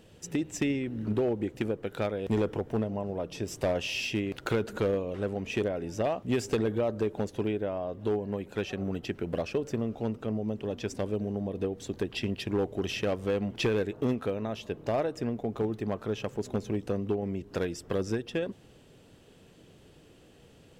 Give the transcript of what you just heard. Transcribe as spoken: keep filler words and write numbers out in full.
Investiții, două obiective pe care ni le propunem anul acesta și cred că le vom și realiza. Este legat de construirea două noi creșe în municipiul Brașov, ținând cont că în momentul acesta avem un număr de opt sute cinci locuri și avem cereri încă în așteptare, ținând cont că ultima creșă a fost construită în două mii treisprezece.